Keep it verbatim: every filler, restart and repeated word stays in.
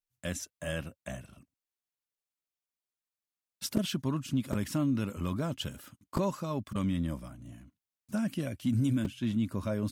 S R R. Starszy porucznik Aleksander Logaczew kochał promieniowanie. Tak jak inni mężczyźni kochają